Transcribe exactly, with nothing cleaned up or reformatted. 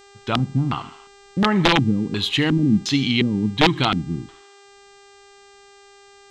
dot com. Warren Gogo is chairman and C E O of Ducon Group.